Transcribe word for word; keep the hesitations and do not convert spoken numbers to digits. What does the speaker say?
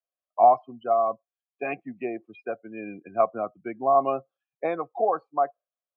Awesome job. Thank you, Gabe, for stepping in and helping out the Big Llama. And, of course, my